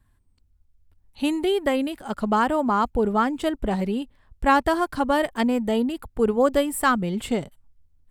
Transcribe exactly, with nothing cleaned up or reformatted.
હિન્દી દૈનિક અખબારોમાં પૂર્વાંચલ પ્રહરી, પ્રાતઃ ખબર અને દૈનિક પૂર્વોદય સામેલ છે.